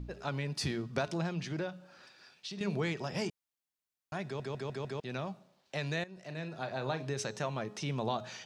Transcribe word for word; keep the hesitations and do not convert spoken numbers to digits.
I mean, to Bethlehem, Judah. She didn't wait like, hey, I go, go, go, go, go, you know? And then, and then I, I like this. I tell my team a lot.